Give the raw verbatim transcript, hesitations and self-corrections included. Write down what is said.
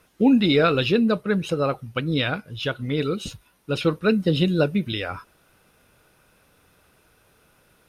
Un dia, l'agent de premsa de la companyia, Jack Mills, la sorprèn llegint la Bíblia.